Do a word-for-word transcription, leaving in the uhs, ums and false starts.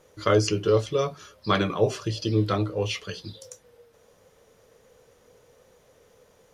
Kreissl-Dörfler meinen aufrichtigen Dank aussprechen.